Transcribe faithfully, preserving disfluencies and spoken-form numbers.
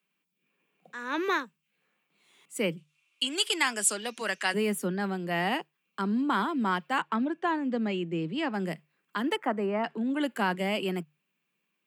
ஆமா. சரி, இன்னைக்கு நாங்க சொல்ல போற கதைய சொன்னவங்க அம்மா மாதா அமிர்தானந்தமயி தேவி அவங்க. அந்த கதைய உங்களுக்காக எனக்கு